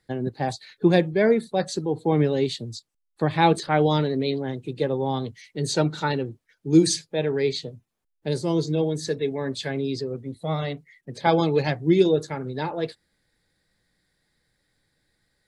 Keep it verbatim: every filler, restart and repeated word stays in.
in the past, who had very flexible formulations for how Taiwan and the mainland could get along in some kind of loose federation. And as long as no one said they weren't Chinese, it would be fine. And Taiwan would have real autonomy, not like